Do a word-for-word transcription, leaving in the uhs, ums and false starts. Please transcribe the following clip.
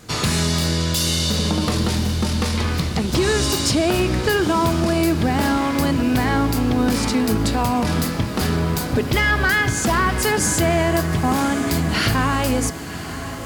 I used to take the long way round when the mountain was too tall, but now my sights are set upon the highest